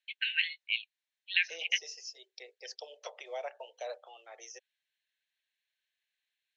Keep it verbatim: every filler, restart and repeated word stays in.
Sí, sí, sí, sí, que, que es como un capibara con cara, con nariz de...